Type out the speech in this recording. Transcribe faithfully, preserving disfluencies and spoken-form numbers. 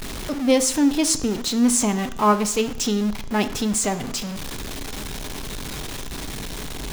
This from his speech in the Senate, August eighteenth, nineteen seventeen.